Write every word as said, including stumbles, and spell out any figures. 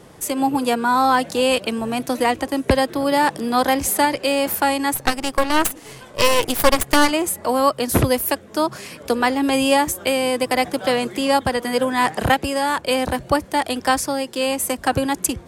Hacemos un llamado a que en momentos de alta temperatura no realizar eh, faenas agrícolas eh, y forestales o en su defecto tomar las medidas eh, de carácter preventiva para tener una rápida eh, respuesta en caso de que se escape una chispa.